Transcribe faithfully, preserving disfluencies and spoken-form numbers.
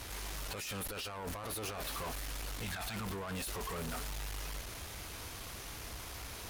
To się zdarzało bardzo rzadko i dlatego była niespokojna.